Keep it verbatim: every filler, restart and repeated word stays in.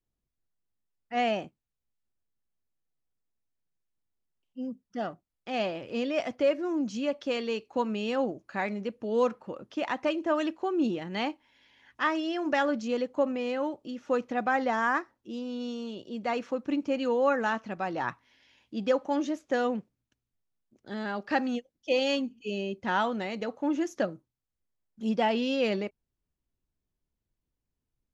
É. Então, é, ele teve um dia que ele comeu carne de porco, que até então ele comia, né? Aí um belo dia ele comeu e foi trabalhar e, e daí foi pro interior lá trabalhar. E deu congestão, ah, o caminho quente e tal, né? Deu congestão. E daí ele